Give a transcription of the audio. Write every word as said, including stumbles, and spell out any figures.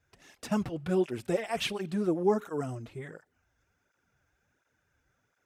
temple builders. They actually do the work around here.